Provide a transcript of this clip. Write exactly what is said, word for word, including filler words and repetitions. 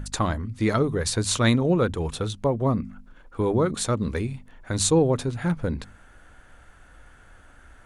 time the ogress had slain all her daughters but one, who awoke suddenly and saw what had happened.